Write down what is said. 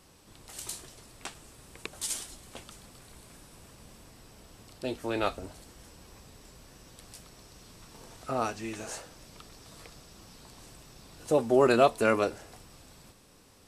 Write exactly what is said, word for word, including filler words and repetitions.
Thankfully nothing. Ah, oh, Jesus. It's all boarded up there, but